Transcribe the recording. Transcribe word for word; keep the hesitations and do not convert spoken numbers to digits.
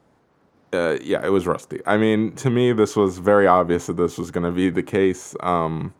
Uh, yeah, it was rusty. I mean, to me, this was very obvious that this was going to be the case. Um,